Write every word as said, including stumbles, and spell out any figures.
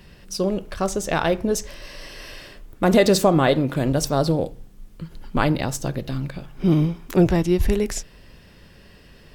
So ein krasses Ereignis. Man hätte es vermeiden können. Das war so mein erster Gedanke. Hm. Und bei dir, Felix?